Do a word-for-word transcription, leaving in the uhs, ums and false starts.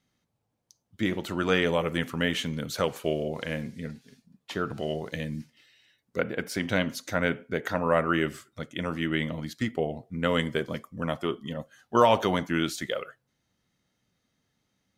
be able to relay a lot of the information that was helpful and, you know, charitable. And, but at the same time, it's kind of that camaraderie of like interviewing all these people, knowing that like, we're not the, you know, we're all going through this together.